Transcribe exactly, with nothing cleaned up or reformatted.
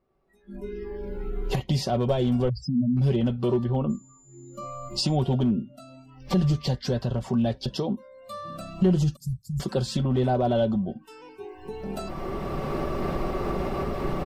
አዲስ አበባ ዩኒቨርሲቲ መምህር የነበሩ ቢሆንም ሲሞቱ ግን ለልጆቻቸው ያተረፉላቸው ለልጆች ፍቅር ሲሉ ሌላ ባል አላገቡም